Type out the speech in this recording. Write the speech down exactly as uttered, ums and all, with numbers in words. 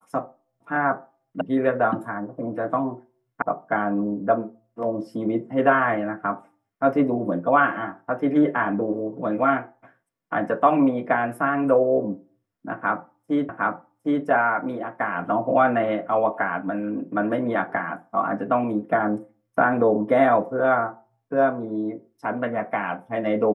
สภาพที่เรือดาวอังคารก็คงจะต้องกับการดำรงชีวิตให้ได้นะครับเท่าที่ดูเหมือนกับว่าอ่ะเท่าที่พี่อ่านดูเหมือนว่า อาจจะต้องมีการสร้างโดมนะครับ ที่นะครับที่จะมีอากาศเนาะเพราะว่าในอวกาศมันมันไม่มีอากาศเราอาจจะต้องมีการสร้างโดมแก้วเพื่อเพื่อมีชั้นบรรยากาศภายในโด